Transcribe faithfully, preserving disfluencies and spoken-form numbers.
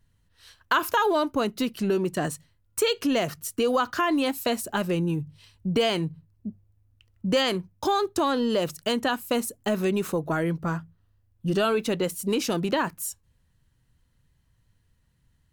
After one point three kilometers, take left, dey waka near First Avenue, then then come turn left, enter First Avenue for Gwarinpa. You don reach your destination be that.